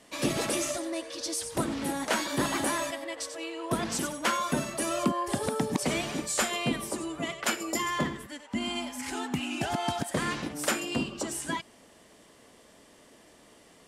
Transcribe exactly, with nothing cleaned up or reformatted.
This will make you just wonder. I got next for you, what you wanna do. Take a chance to recognize that this could be yours. I can see just like